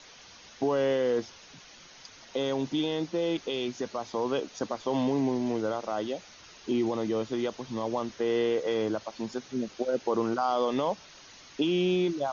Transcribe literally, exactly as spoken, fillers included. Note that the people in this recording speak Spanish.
Pues eh, un cliente eh, se pasó de, se pasó muy, muy, muy de la raya. Y bueno, yo ese día pues no aguanté, eh, la paciencia se me fue por un lado, ¿no? Y